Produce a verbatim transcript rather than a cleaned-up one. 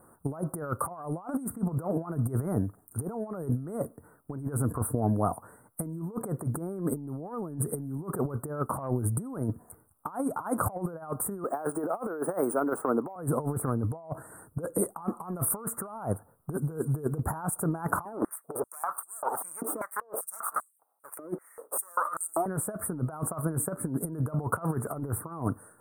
like Derek Carr, a lot of these people don't want to give in. They don't want to admit when he doesn't perform well. And you look at the game in New Orleans and you look at what Derek Carr was doing, I, I called it out too, as did others. Hey, he's underthrowing the ball, he's overthrowing the ball. The, on, on the first drive, the, the, the, the pass to Mac Hollins was a back throw. If he hits that throw, it's a touchdown. Okay? So, interception, the bounce off interception in the double coverage, underthrown.